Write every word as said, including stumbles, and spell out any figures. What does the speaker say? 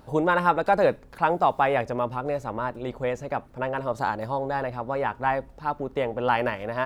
คุณมากนะครับแล้วก็ถ้าเกิดครั้งต่อไปอยากจะมาพักเนี่ยสามารถรีเควสให้กับพนักงานทำความสะอาดในห้องได้นะครับว่าอยากได้ผ้าปูเตียงเป็นลายไหนนะฮะ